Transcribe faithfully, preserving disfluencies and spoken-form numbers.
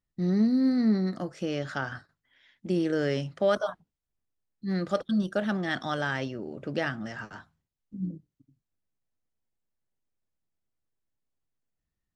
อืมโอเคค่ะดีเลยเพราะว่าตอนอืมเพราะตอนนี้ก็ทำงานออนไลน์อยู่ทุกอย่างเลยค่ะอืม